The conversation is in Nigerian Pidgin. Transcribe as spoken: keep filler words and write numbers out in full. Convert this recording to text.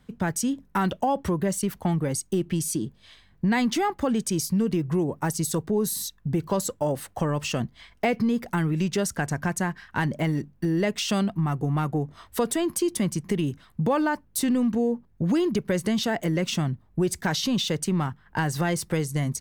Party and All Progressive Congress A P C. Nigerian politics no dey grow as e suppose because of corruption, ethnic and religious katakata, and election mago-mago. For twenty twenty-three, Bola Tinubu win the presidential election with Kashim Shettima as vice president.